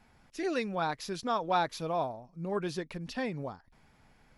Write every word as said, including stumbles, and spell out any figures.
Sealing wax is not wax at all, nor does it contain wax.